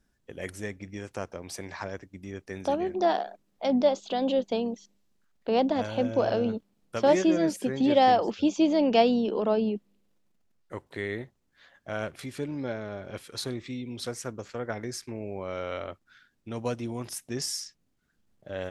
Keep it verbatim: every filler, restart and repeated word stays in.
الاجزاء الجديده بتاعت او مثلا الحلقات الجديده طب تنزل يعني. ابدأ ابدأ Stranger Things، بجد هتحبه آه... قوي. طب سواء ايه غير سيزونز سترينجر كتيرة ثينجز وفي طيب؟ سيزون جاي قريب. اوكي. آه في فيلم آه ف- سوري، في مسلسل بتفرج عليه اسمه آه Nobody Wants This.